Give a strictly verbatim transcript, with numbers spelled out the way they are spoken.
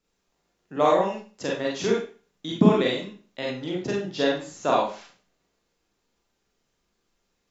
Lorong Temechut, Ipoh Lane and Newton Gems South.